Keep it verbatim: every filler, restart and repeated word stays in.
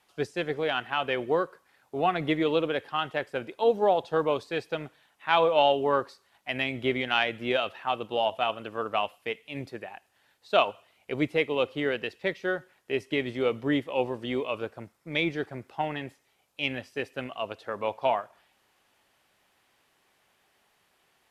specifically on how they work. We want to give you a little bit of context of the overall turbo system, how it all works, and then give you an idea of how the blow-off valve and diverter valve fit into that. So if we take a look here at this picture, this gives you a brief overview of the com major components in the system of a turbo car.